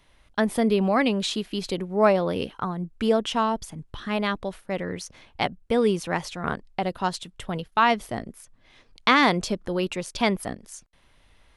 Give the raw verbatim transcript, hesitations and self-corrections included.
On Sunday morning, she feasted royally on veal chops and pineapple fritters at Billy's restaurant at a cost of twenty-five cents, and tipped the waitress ten cents.